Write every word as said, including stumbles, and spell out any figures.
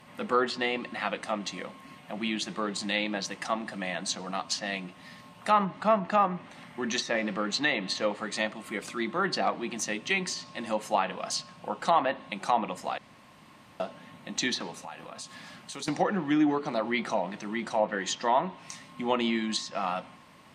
the bird's name and have it come to you. And we use the bird's name as the come command, so we're not saying, come, come, come. We're just saying the bird's name. So for example, if we have three birds out, we can say Jinx and he'll fly to us. Or Comet and Comet will fly. And Tusa will fly to us. So it's important to really work on that recall and get the recall very strong. You want to use uh,